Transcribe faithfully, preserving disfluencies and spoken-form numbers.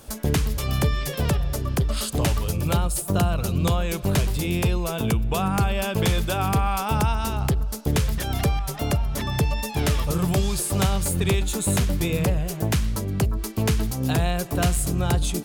Чтобы нас стороной обходила любая беда, рвусь навстречу судьбе. Это значит,